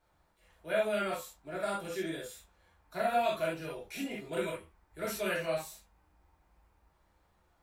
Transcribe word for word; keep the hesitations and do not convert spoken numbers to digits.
おはようございます。村田俊之です。体は頑丈、筋肉もりもり。よろしくお願いします。